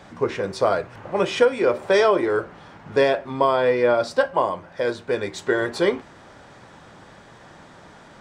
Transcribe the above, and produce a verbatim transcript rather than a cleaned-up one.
push inside. I want to show you a failure that my uh, stepmom has been experiencing.